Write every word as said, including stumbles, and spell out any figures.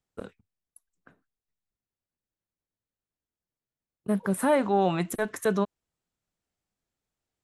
なんか最後、めちゃくちゃど